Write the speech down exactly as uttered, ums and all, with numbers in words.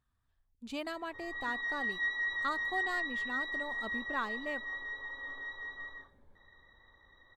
જેના માટે તાત્કાલિક આંખોના નિષ્ણાતનો અભિપ્રાય લેવો.